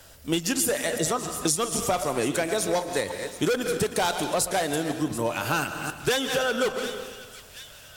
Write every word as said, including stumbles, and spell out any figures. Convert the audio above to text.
Majority is not it's not too far from here. You can just walk there. You don't need to take car to Oscar and then the group. No, uh-huh. Then you tell her, look,